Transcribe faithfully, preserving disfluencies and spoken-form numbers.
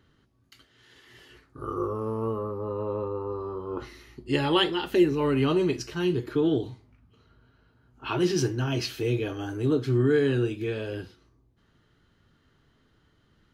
Yeah, I like that thing's already on him. It's kind of cool. Ah, oh, this is a nice figure, man. He looks really good.